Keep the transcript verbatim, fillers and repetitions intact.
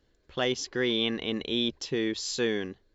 Place green in E two soon.